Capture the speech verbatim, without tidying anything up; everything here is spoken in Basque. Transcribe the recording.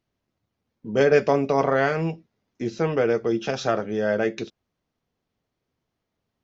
Bere tontorrean izen bereko itsasargia eraiki zuten.